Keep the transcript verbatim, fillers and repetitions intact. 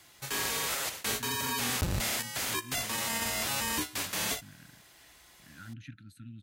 عنده شركه استيراد